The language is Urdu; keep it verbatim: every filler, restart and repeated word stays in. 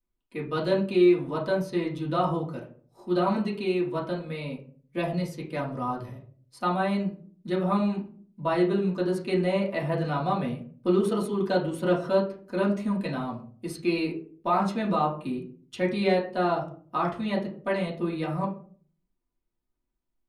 کہ بدن کے وطن سے جدا ہو کر خداوند کے وطن میں رہنے سے کیا مراد ہے۔ سامعین، جب ہم بائبل مقدس کے نئے عہد نامہ میں پولس رسول کا دوسرا خط کرنتھیوں کے نام اس کے پانچویں باب کی چھٹی آیت تا آٹھویں آیت تک پڑھیں تو یہاں